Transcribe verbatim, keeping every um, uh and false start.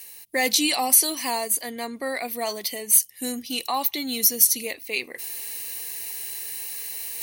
Reggie also has a number of relatives whom he often uses to get favors.